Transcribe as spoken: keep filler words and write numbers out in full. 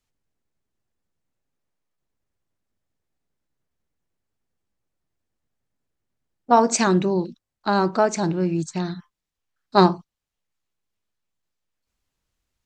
高强度啊，高强度的瑜伽。嗯，